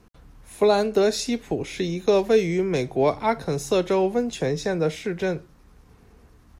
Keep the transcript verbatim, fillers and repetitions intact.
弗兰德西普是一个位于美国阿肯色州温泉县的市镇。